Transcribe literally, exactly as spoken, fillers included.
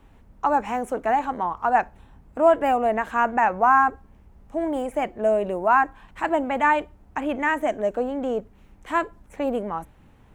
เอาแบบแพงสุดก็ได้ค่ะหมอเอาแบบรวดเร็วเลยนะคะแบบว่าพรุ่งนี้เสร็จเลยหรือว่าถ้าเป็นไปได้อาทิตย์หน้าเสร็จเลยก็ยิ่งดีถ้าคลินิกหมอ